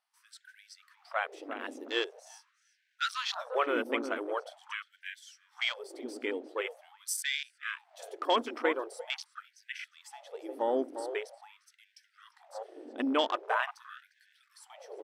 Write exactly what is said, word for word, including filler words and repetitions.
this crazy contraption as it is. That's actually one of the things I wanted to do with this realistic scale playthrough, was say, uh, just to concentrate on space planes initially, essentially evolve the space planes into rockets, and not abandon it and completely switch over